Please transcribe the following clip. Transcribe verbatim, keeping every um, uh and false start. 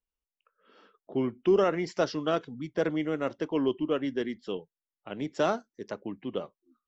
Kultur-aniztasunak bi terminoen arteko loturari deritzo: anitza eta kultura.